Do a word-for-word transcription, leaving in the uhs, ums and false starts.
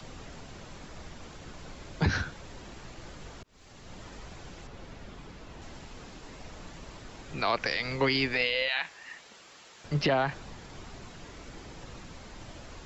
No tengo idea. Ya.